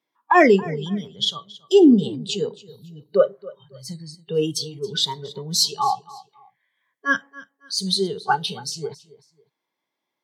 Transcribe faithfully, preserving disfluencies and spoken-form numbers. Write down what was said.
二零五零年的时候，一年就有一吨，这个是堆积如山的东西哦。那是不是完全是